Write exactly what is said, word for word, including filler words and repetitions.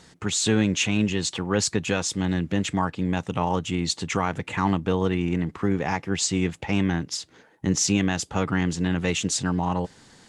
pursuing changes to risk adjustment and benchmarking methodologies to drive accountability and improve accuracy of payments in C M S programs and innovation center model.